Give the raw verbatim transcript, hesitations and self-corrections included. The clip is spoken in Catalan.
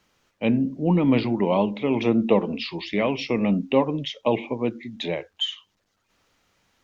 En una mesura o altra, els entorns socials són entorns alfabetitzats.